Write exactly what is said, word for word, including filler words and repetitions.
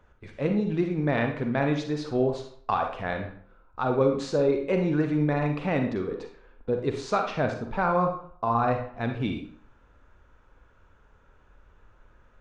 If any living man can manage this horse, I can. I won't say any living man can do it, but if such has the power, I am he.